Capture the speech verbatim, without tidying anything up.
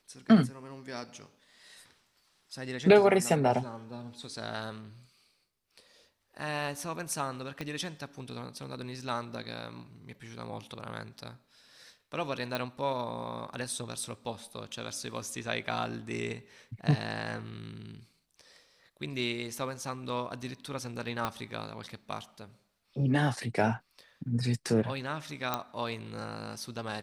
si Mm. organizzerò per un viaggio. Sai, di Dove recente stavo vorresti andando in andare? Islanda, non so se... Eh, stavo pensando, perché di recente appunto sono, sono andato in Islanda, che mi è piaciuta molto veramente. Però vorrei andare un po' adesso verso l'opposto, cioè verso i posti, sai, caldi. ehm, Quindi stavo pensando addirittura se andare in Africa da qualche parte. In Africa? O Addirittura. in Africa o in eh, Sud America.